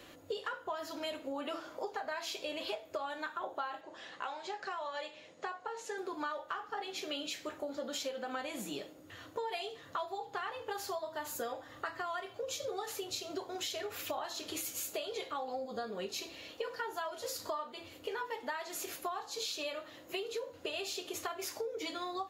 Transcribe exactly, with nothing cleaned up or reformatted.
E após o mergulho, o Tadashi ele retorna ao barco, onde a Kaori tá passando mal aparentemente por conta do cheiro da maresia. Porém, ao voltarem para sua locação, a Kaori continua sentindo um cheiro forte que se estende ao longo da noite, e o casal descobre que na verdade esse forte cheiro vem de um peixe que estava escondido no local.